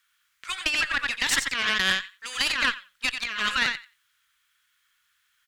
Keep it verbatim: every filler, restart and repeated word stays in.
พรุ่งนี้มันวันหยุดราชการนะรู้หรือยังหยุดยาวไป